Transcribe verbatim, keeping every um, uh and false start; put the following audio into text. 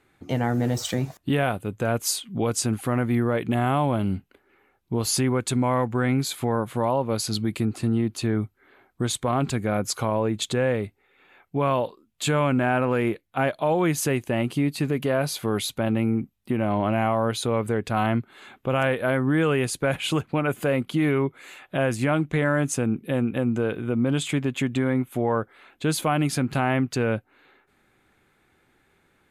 in our ministry. Yeah, that that's what's in front of you right now, and we'll see what tomorrow brings for, for all of us as we continue to respond to God's call each day. Well, Joe and Natalie, I always say thank you to the guests for spending, you know, an hour or so of their time. But I, I really especially want to thank you as young parents and, and, and the, the ministry that you're doing for just finding some time to